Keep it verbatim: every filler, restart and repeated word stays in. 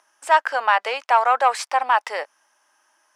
जाखो मादै दावराव दावसिथार माथो?